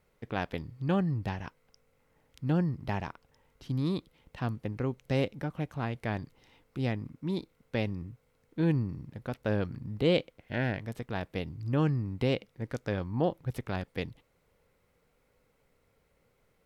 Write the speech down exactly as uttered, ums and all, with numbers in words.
จะกลายเป็นนอนดาระนอนดาระทีนี้ทำเป็นรูปเตะก็คล้ายๆกันเปลี่ยนมิเป็นอึนแล้วก็เติมเดะอ่าก็จะกลายเป็นนอนเดะแล้วก็เติมโมก็จะกลายเป็น